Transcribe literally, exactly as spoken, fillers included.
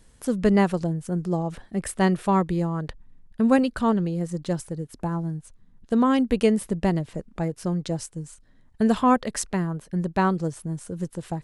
of benevolence and love extend far beyond, and when economy has adjusted its balance, the mind begins to benefit by its own justice, and the heart expands in the boundlessness of its affection.